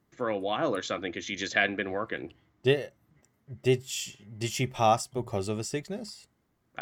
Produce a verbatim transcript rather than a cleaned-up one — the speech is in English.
for a while or something because she just hadn't been working. Did did she, did she pass because of a sickness?